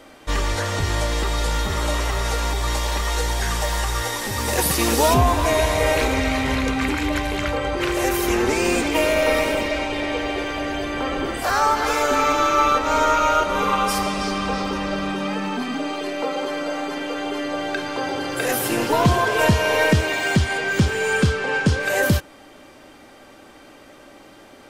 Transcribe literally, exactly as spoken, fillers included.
If you want it, if you need it, tell me all. If you want it, if